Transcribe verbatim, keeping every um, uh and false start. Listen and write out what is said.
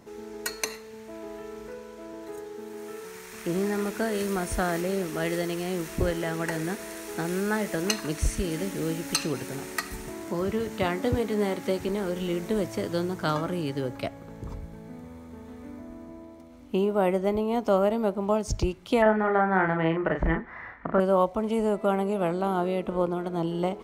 ഇനി നമുക്ക് ഈ മസാലയും വഴുതനങ്ങയും ഉപ്പും എല്ലാം കൂടെ ഒന്ന് നന്നായിട്ടൊന്ന് മിക്സ് ചെയ്ത് യോജിപ്പിച്ച് കൊടുക്കണം. ഒരു രണ്ട് മിനിറ്റ് നേരത്തേക്കിന് ഒരു ലിഡ് വെച്ച് ഇതൊന്ന് കവർ ചെയ്ത് വെക്കാം. ഈ വഴുതനങ്ങ തോരൻ വെക്കുമ്പോൾ സ്റ്റിക്കി ആകുന്നുള്ളതാണ് മെയിൻ പ്രശ്നം. അപ്പോൾ ഇത് ഓപ്പൺ ചെയ്ത് വെക്കുകയാണെങ്കിൽ വെള്ളം ആവിയായിട്ട് പോകുന്നതുകൊണ്ട് നല്ല